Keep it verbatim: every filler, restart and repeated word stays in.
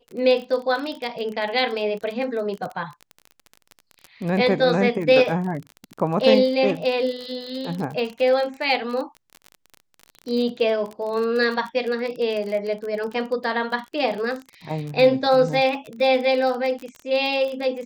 me tocó a mí encargarme de, por ejemplo, mi papá. No entiendo, no Entonces, entiendo. de, Ajá. ¿Cómo te él, él, él, Ajá. él quedó enfermo y quedó con ambas piernas, eh, le, le tuvieron que amputar ambas piernas. Ay, imagínate. Ajá. Entonces, desde los veintiséis,